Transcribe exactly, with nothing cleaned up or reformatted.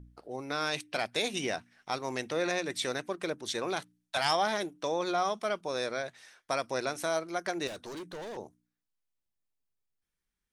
una estrategia al momento de las elecciones porque le pusieron las trabas en todos lados para poder, eh, para poder lanzar la candidatura y todo.